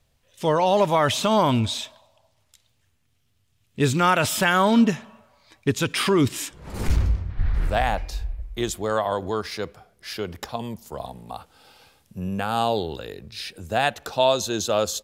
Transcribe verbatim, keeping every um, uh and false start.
for all of our songs is not a sound, it's a truth. That is where our worship should come from. Knowledge. That causes us